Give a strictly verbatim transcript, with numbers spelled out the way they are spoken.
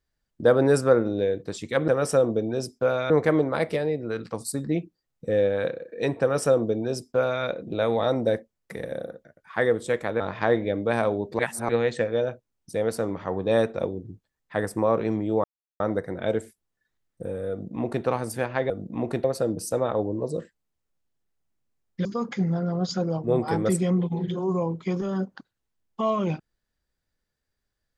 ده بالنسبة للتشيك. قبل مثلا بالنسبة نكمل معاك يعني التفاصيل دي. آه، انت مثلا بالنسبة لو عندك آه، حاجة بتشيك عليها حاجة جنبها وتلاحظ حاجة وهي شغالة، زي مثلا المحولات أو حاجة اسمها ار ام يو عندك، أنا عارف. آه، ممكن تلاحظ فيها حاجة، ممكن مثلا بالسمع أو بالنظر. قصدك إن أنا مثلا لو ممكن معدي مثلا. جنب الموتور أو كده؟ اه يعني